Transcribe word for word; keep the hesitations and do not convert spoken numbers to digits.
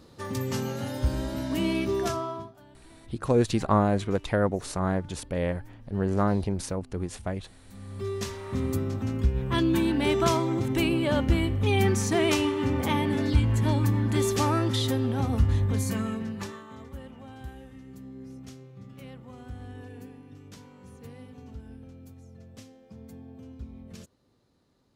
He closed his eyes with a terrible sigh of despair and resigned himself to his fate. And we may both be a bit insane and a little dysfunctional, but somehow it works, it works, it works.